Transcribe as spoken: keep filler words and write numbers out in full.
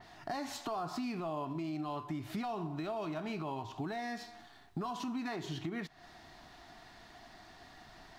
Esto ha sido mi notición de hoy, amigos culés. No os olvidéis suscribirse.